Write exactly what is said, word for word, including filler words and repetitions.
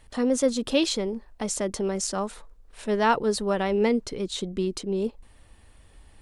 Time is education, I said to myself, for that was what I meant it should be to me.